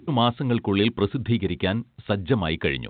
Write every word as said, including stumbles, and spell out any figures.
മാസങ്ങൾക്കുള്ളിൽ പ്രസിദ്ധീകരിക്കാൻ സജ്ജമായി കഴിഞ്ഞു.